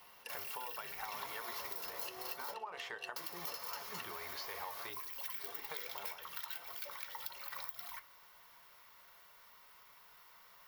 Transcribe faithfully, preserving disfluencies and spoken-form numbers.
I'm full of vitality every single day. Now I don't want to share everything that I've been doing to stay healthy until the end of my life.